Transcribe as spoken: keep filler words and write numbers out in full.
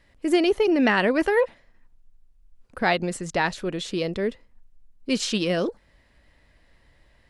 "Is anything the matter with her?" cried Missus Dashwood as she entered. "Is she ill?"